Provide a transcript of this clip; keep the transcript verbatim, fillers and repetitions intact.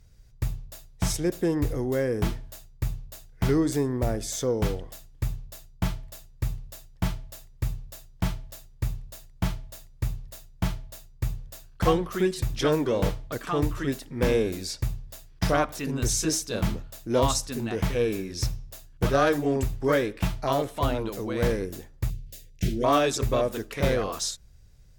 Slipping away, losing my soul. Concrete jungle, a concrete maze, trapped in the system, lost in the haze. But I won't break, I'll find a way to rise above the chaos.